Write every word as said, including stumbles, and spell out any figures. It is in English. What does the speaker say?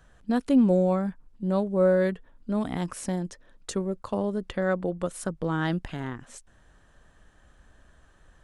Nothing more, no word, no accent to recall the terrible but sublime past.